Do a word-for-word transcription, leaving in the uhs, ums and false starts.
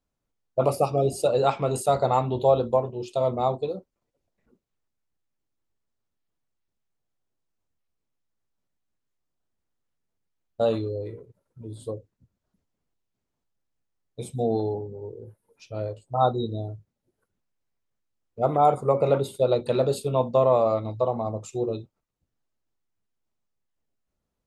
لا بس احمد الس... احمد السقا كان عنده طالب برضه واشتغل معاه وكده. ايوه ايوه بالظبط. اسمه مش عارف، ما علينا. يا عم عارف اللي هو كان لابس في... كان لابس فيه نضاره نضاره مع مكسوره دي.